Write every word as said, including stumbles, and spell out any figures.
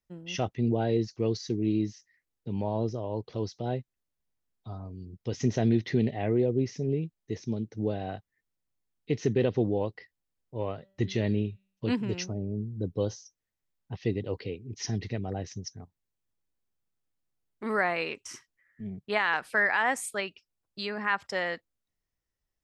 Mm. shopping wise, groceries, the malls are all close by. Um, but since I moved to an area recently this month where it's a bit of a walk or the journey or the Mm-hmm. train, the bus, I figured, okay, it's time to get my license now. Right. Mm. Yeah, for us, like you have to